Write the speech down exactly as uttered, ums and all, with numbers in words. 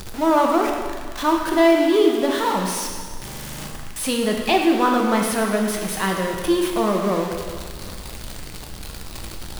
Moreover, how could I leave the house, seeing that every one of my servants is either a thief or a rogue?